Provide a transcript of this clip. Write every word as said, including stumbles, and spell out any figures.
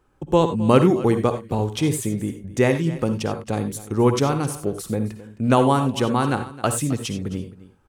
ꯑꯇꯣꯞꯄ ꯃꯔꯨꯑꯣꯏꯕ ꯄꯥꯎꯆꯦꯁꯤꯡꯗꯤ daily Punjab times, ꯔꯣꯖꯥꯅꯥ spokesman, Nawan ꯖꯃꯥꯅꯥ ꯑꯁꯤꯅꯆꯤꯡꯕꯅꯤ꯫